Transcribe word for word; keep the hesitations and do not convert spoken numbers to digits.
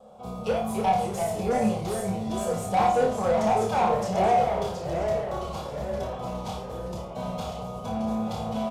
It's an experience, so stop in for a test drive today.